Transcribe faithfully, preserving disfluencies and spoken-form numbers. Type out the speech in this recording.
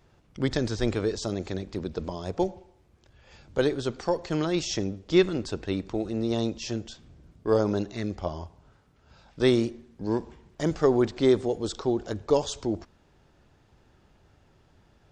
We tend to think of it as something connected with the Bible, but it was a proclamation given to people in the ancient Roman Empire. The r- emperor would give what was called a gospel.